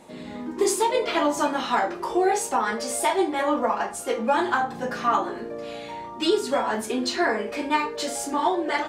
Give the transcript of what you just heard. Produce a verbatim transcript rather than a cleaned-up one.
The seven pedals on the harp correspond to seven metal rods that run up the column. These rods, in turn, connect to small metal